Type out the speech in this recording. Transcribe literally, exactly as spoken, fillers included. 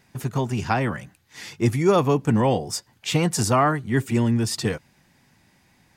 difficulty hiring. If you have open roles, chances are you're feeling this too.